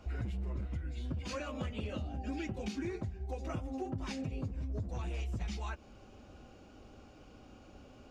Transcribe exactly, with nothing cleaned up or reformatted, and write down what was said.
Olha mania, não me complique, comprava por padrinho. O corrente agora